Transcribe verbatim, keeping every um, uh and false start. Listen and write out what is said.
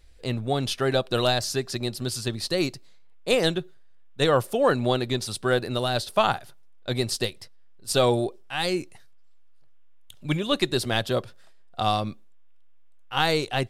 and won straight up their last six against Mississippi State, and they are four and one against the spread in the last five against State. So I, when you look at this matchup, um, I I